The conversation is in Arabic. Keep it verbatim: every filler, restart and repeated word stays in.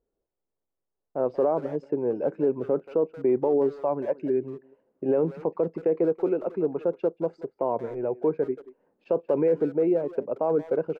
انا بصراحه بحس ان الاكل المشطشط بيبوظ طعم الاكل، لان لو انت فكرت فيها كده كل الاكل المشطشط نفس الطعم. يعني لو كشري شطه مية في المية هتبقى طعم الفراخ